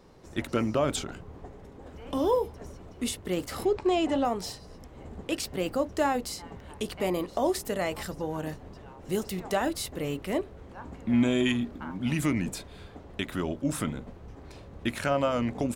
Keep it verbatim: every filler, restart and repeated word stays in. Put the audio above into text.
Ik ben Duitser. Oh, u spreekt goed Nederlands. Ik spreek ook Duits. Ik ben in Oostenrijk geboren. Wilt u Duits spreken? Nee, liever niet. Ik wil oefenen. Ik ga naar een conferentie.